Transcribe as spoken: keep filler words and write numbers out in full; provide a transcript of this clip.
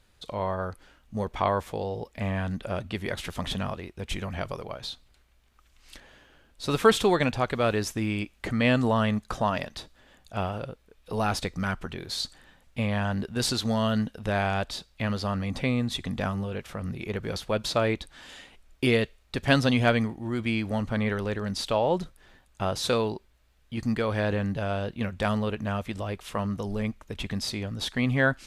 are more powerful and uh, give you extra functionality that you don't have otherwise. So the first tool we're going to talk about is the command line client, uh, Elastic MapReduce. And this is one that Amazon maintains. You can download it from the A W S website. It depends on you having Ruby one point eight or later installed. Uh, so you can go ahead and uh, you know, download it now if you'd like from the link that you can see on the screen here.